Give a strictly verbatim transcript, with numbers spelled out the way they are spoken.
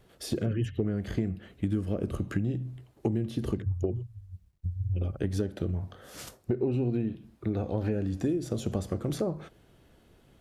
Si un riche commet un crime, il devra être puni au même titre qu'un pauvre. Voilà, exactement. Mais aujourd'hui, là, en réalité, ça ne se passe pas comme ça.